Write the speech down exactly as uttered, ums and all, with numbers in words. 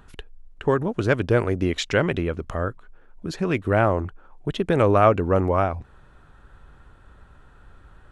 Toward what was evidently the extremity of the park was hilly ground which had been allowed to run wild.